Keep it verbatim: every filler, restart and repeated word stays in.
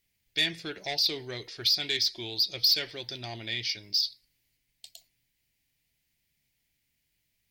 Bamford also wrote for Sunday schools of several denominations.